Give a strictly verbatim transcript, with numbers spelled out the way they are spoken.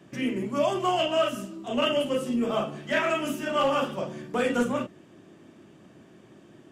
Dreaming. We all know Allah's, Allah knows what's in your heart. يَعْلَمُ السِّرَّ وَأَخْفَى. But it does not